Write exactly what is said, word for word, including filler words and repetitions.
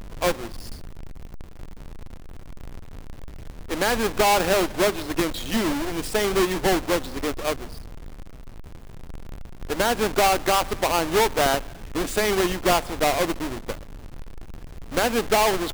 others. Imagine if God held grudges against you in the same way you hold grudges against others. Imagine if God gossiped behind your back in the same way you gossip about other people's back. Imagine if God was as